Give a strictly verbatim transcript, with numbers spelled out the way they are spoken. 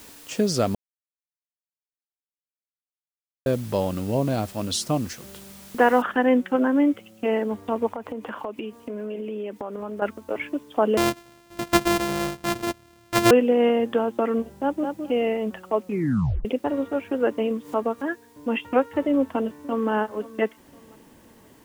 چه زمان بانوان افغانستان شد؟ در آخرین تورنمنتی که مسابقات انتخابی تیم ملی بانوان برگزار شد سال دو هزار و نوزده بود که انتخابی ملی برگزار شد و در این مسابقه ما اشتراک کردیم و تانستم وضعیت